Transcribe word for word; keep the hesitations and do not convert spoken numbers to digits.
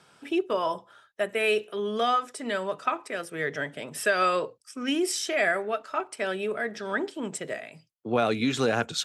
People that they love to know what cocktails we are drinking. So please share what cocktail you are drinking today. Well, usually I have to